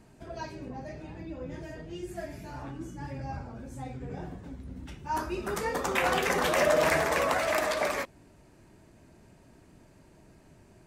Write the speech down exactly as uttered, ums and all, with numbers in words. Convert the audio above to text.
लागि हुन त के पनि होइन तर प्लिज सर यता आउनुस् न एउटा हाम्रो साइडबाट we couldn't